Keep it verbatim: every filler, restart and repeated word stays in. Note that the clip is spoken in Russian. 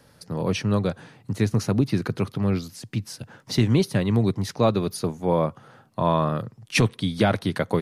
Очень много интересных событий, за которых ты можешь зацепиться. Все вместе они могут не складываться в а, четкий, яркий какой-то